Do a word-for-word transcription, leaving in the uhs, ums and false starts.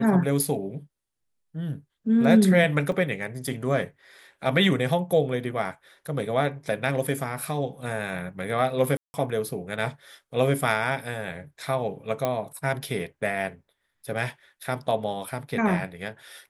มีความเร็วค่ะสูงอืมอืและเทรนด์มันมก็เป็นอย่างนั้นจริงๆด้วยอ่าไม่อยู่ในฮ่องกงเลยดีกว่าก็เหมือนกับว่าแต่นั่งรถไฟฟ้าเข้าอ่าเหมือนกับว่ารถไฟฟ้าความเร็วสูงอะนะรถไฟฟ้าอ่าเข้าแล้วก็ข้ามเขตแดนใช่ไหมข้ามตมข้ามเขตแดนอย่างค่ะเงี้ย